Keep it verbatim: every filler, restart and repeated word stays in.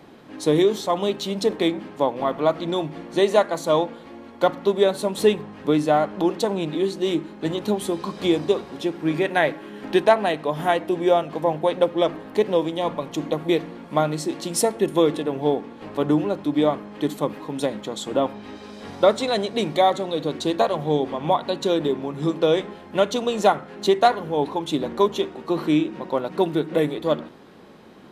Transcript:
Sở hữu sáu mươi chín chân kính, vỏ ngoài Platinum, dây da cá sấu, cặp tourbillon song sinh với giá bốn trăm nghìn đô la là những thông số cực kỳ ấn tượng của chiếc Frigate này. Tuyệt tác này có hai tourbillon có vòng quay độc lập kết nối với nhau bằng trục đặc biệt, mang đến sự chính xác tuyệt vời cho đồng hồ, và đúng là tourbillon tuyệt phẩm không dành cho số đông. Đó chính là những đỉnh cao trong nghệ thuật chế tác đồng hồ mà mọi tay chơi đều muốn hướng tới. Nó chứng minh rằng chế tác đồng hồ không chỉ là câu chuyện của cơ khí mà còn là công việc đầy nghệ thuật.